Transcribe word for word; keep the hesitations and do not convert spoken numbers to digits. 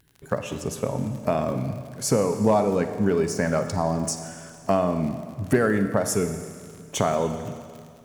crushes this film. Um, so a lot of like really standout talents. Um, very impressive child